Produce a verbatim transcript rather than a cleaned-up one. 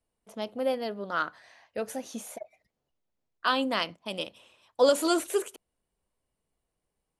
Etmek mi denir buna? Yoksa hisse Aynen, hani, olasılıksız